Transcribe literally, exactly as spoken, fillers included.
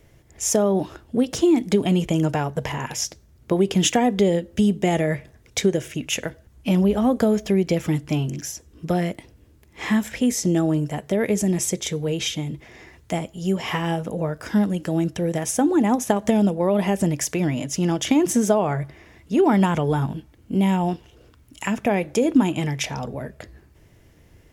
So we can't do anything about the past, but we can strive to be better to the future. And we all go through different things, but have peace knowing that there isn't a situation that you have or are currently going through that someone else out there in the world hasn't experienced. You know, chances are you are not alone. Now, after I did my inner child work,